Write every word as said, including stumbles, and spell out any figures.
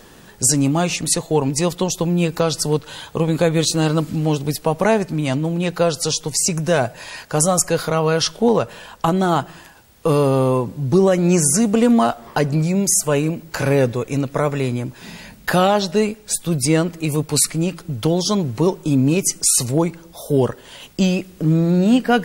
занимающимся хором. Дело в том, что мне кажется, вот Рубин Кабирович, наверное, может быть, поправит меня, но мне кажется, что всегда Казанская хоровая школа, она э, была незыблема одним своим кредо и направлением. Каждый студент и выпускник должен был иметь свой хор. И никогда